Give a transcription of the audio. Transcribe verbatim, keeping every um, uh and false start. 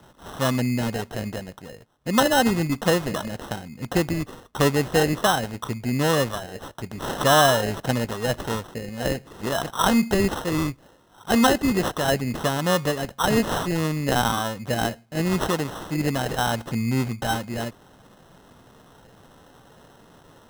from another pandemic wave. It might not even be COVID next time. It could be COVID thirty-five. It could be norovirus. It could be SARS, kind of like a retro thing, right? Yeah. I'm basically, I might be describing trauma, but like I assume now that any sort of freedom I had to move about, like,